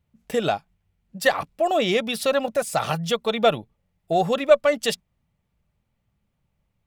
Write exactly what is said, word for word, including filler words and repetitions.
ଥିଲା ଯେ ଆପଣ ଏ ବିଷୟରେ ମୋତେ ସାହାଯ୍ୟ କରିବାରୁ ଓହରିବା ପାଇଁ ଚେଷ୍ଟ